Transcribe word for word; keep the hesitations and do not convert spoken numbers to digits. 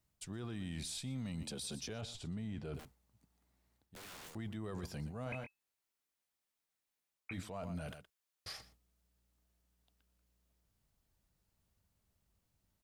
it's really seeming to suggest to me that if we do everything right, we flatten that.